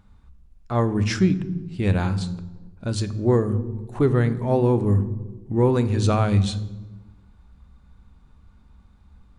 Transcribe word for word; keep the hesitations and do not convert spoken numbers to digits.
"Our retreat?" he had asked, as it were, quivering all over, rolling his eyes.